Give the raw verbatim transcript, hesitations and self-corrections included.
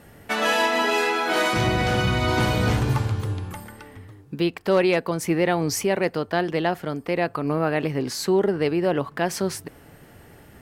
Victoria considera un cierre total de la frontera con Nueva Gales del Sur debido a los casos de